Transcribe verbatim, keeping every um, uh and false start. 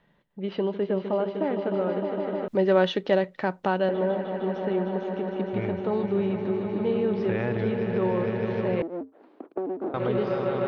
Vixe, eu não sei se eu vou falar certo agora. Mas eu acho que era caparanã, não sei, um mosquito que pica Hum, tão doído. Meu Deus, que sério? dor, sério. Ah, mas